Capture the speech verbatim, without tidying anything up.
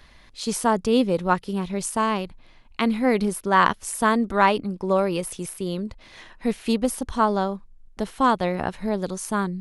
She saw David walking at her side, and heard his laugh, sun bright and glorious he seemed, her Phoebus Apollo, the father of her little son.